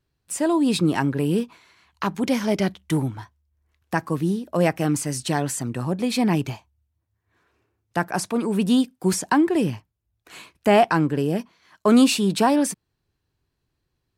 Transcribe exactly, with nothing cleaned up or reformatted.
celou jižní Anglii a bude hledat dům. Takový, o jakém se s Gilesem dohodli, že najde. Tak aspoň uvidí kus Anglie. Té Anglie, o níž jí Giles